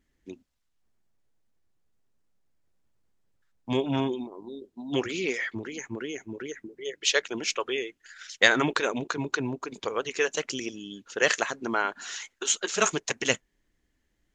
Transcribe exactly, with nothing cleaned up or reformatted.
م... م... مريح مريح مريح مريح مريح بشكل مش طبيعي. يعني انا ممكن ممكن ممكن ممكن تقعدي كده تاكلي الفراخ لحد ما الفراخ متبله